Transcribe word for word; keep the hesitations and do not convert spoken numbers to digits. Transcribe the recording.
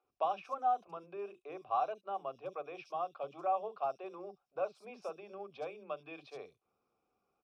પાર્શ્વનાથ મંદિર એ ભારતના મધ્યપ્રદેશમાં ખજુરાહો ખાતેનું દસમી સદીનું જૈન મંદિર છે.